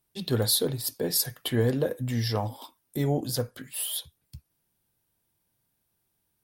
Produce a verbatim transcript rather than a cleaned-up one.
Il s'agit de la seule espèce actuelle du genre Eosaphus.